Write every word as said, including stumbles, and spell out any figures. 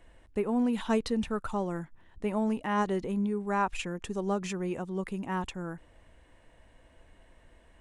They only heightened her color. They only added a new rapture to the luxury of looking at her.